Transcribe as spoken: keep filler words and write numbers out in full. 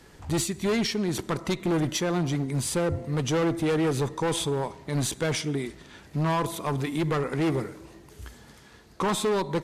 The situation is particularly challenging in Serb majority areas of Kosovo and especially north of the Ibar River. Kosovo